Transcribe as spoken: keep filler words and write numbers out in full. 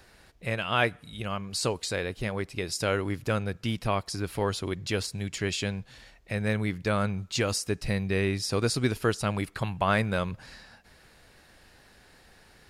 And I, you know, I'm so excited. I can't wait to get it started. We've done the detoxes before, so with just nutrition. And then we've done just the ten days. So this will be the first time we've combined them.